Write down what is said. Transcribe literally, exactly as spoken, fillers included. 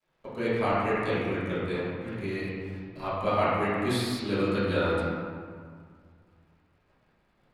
आपका एक heart rate calculate करते हैं कि आपका हार्ट रेट किस लेवल तक जाना चाहिए।